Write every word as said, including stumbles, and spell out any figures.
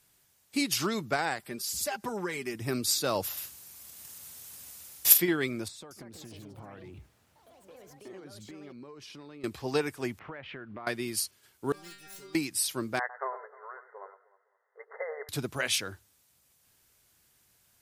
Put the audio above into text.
He drew back and separated himself, fearing the circumcision party. He was being emotionally and politically pressured by these religious elites from back home in Jerusalem. He caved to the pressure.